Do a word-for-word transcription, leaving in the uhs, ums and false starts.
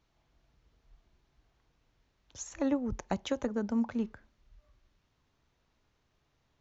салют а че тогда дом клик